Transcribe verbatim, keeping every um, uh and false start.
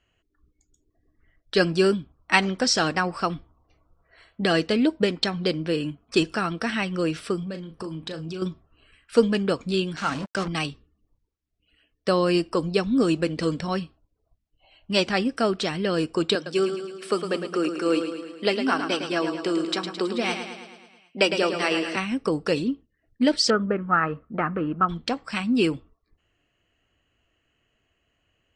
Trần Dương, anh có sợ đau không? Đợi tới lúc bên trong định viện chỉ còn có hai người Phương Minh cùng Trần Dương, Phương Minh đột nhiên hỏi câu này. Tôi cũng giống người bình thường thôi. Nghe thấy câu trả lời của Trần Dương, Phương Minh cười cười, lấy ngọn đèn dầu từ trong túi ra. Đèn dầu này khá cũ kỹ, lớp sơn bên ngoài đã bị bong tróc khá nhiều.